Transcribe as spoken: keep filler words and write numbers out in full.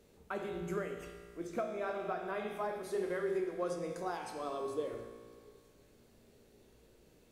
I didn't drink, which cut me out of about ninety-five percent of everything that wasn't in class while I was there.